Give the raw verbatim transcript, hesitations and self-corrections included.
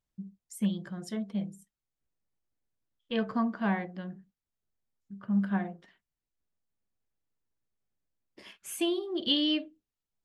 Sim, com certeza. Eu concordo, eu concordo. Sim, e